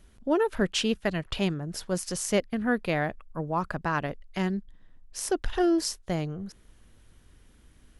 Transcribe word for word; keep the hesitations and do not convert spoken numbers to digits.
One of her chief entertainments was to sit in her garret or walk about it and suppose things.